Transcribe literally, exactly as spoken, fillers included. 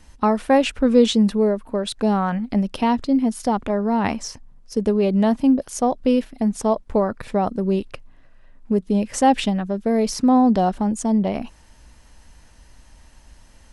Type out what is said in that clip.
Our fresh provisions were of course gone, and the captain had stopped our rice, so that we had nothing but salt beef and salt pork throughout the week, with the exception of a very small duff on Sunday.